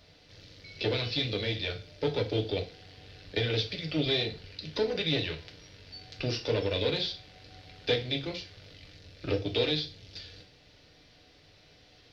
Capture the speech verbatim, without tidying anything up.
que van haciendo mella, poco a poco, en el espíritu de, ¿cómo diría yo?, tus colaboradores, técnicos, locutores,